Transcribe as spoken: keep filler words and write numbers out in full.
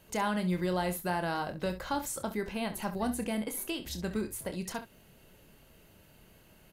down and you realize that uh, the cuffs of your pants have once again escaped the boots that you tucked